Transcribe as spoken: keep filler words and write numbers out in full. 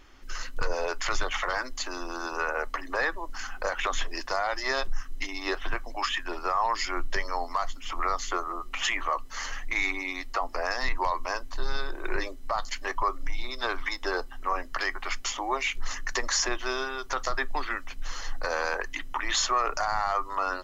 uh, de fazer frente, uh, primeiro, à questão sanitária e a fazer com que os cidadãos tenham o máximo de segurança possível. E também, igualmente, impactos na economia e na vida, no emprego das pessoas, que tem que ser uh, tratado em conjunto. Uh, e por isso há uma